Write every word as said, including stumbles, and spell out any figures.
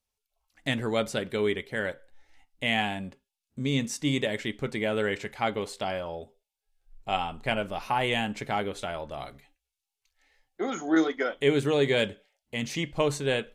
and her website, Go Eat a Carrot. And me and Steed actually put together a Chicago-style, um, kind of a high-end Chicago-style dog. It was really good. It was really good. And she posted it